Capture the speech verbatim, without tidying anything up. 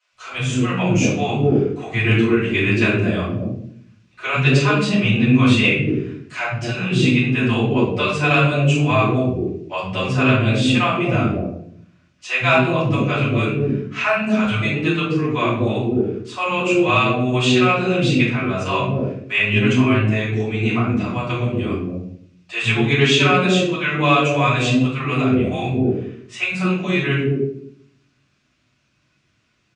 하며 숨을 멈추고 고개를 돌리게 되지 않나요? 그런데 참 재미있는 것이 같은 음식인데도 어떤 사람은 좋아하고 어떤 사람은 싫어합니다. 제가 아는 어떤 가족은 한 가족인데도 불구하고 서로 좋아하고 싫어하는 음식이 달라서 메뉴를 정할 때 고민이 많다고 하더군요. 돼지고기를 싫어하는 식구들과 좋아하는 식구들로 나뉘고 생선구이를